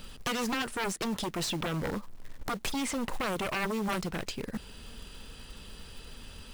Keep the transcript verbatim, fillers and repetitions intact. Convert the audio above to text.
It is not for us innkeepers to grumble, but peace and quiet are all we want about here.